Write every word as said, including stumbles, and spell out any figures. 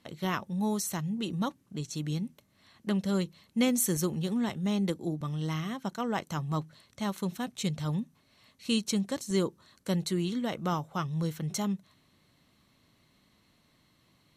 gạo, ngô, sắn bị mốc để chế biến. Đồng thời, nên sử dụng những loại men được ủ bằng lá và các loại thảo mộc theo phương pháp truyền thống. Khi chưng cất rượu, cần chú ý loại bỏ khoảng mười phần trăm